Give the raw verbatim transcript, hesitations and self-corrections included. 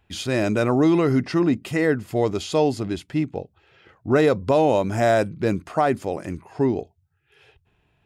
sinned, and a ruler who truly cared for the souls of his people. Rehoboam had been prideful and cruel.